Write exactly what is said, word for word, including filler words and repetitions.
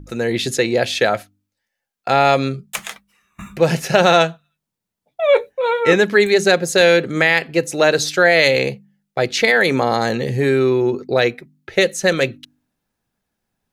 in there. You should say yes, chef. Um, but uh, in the previous episode, Matt gets led astray by Cherrymon, who like pits him against